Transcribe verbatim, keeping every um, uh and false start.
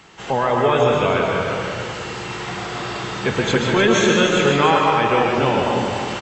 Or I was a diver. If it's a coincidence or not, I don't know.